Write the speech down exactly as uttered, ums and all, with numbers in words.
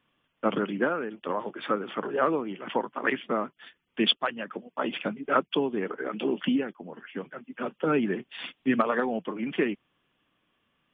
la realidad del trabajo que se ha desarrollado y la fortaleza de España como país candidato, de Andalucía como región candidata y de, de Málaga como provincia. Y